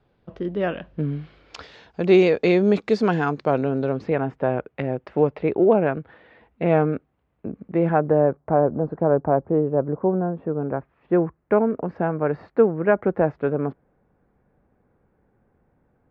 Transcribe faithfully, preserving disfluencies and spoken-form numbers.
tidigare. Mm. Det är mycket som har hänt bara under de senaste eh, två, tre åren. Eh, vi hade para, den så kallade paraplyrevolutionen tjugohundrafjorton och sen var det stora protester och demonstrationer